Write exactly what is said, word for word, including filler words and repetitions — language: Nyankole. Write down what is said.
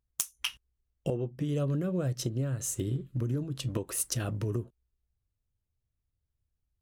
Obupiira buna bwa kinyaatsi buri omu kibokisi kya buru.